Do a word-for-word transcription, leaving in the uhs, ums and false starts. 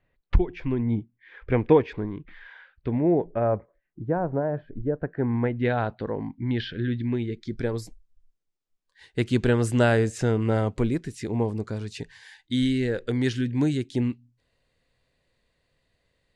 Точно ні. Прям точно ні. Тому е, я, знаєш, є таким медіатором між людьми, які прям, які прям знаються на політиці, умовно кажучи, і між людьми, які